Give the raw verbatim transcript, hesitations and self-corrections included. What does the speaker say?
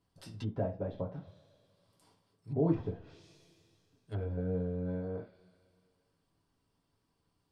Die tijd bij Sparta? Mooiste? Uh,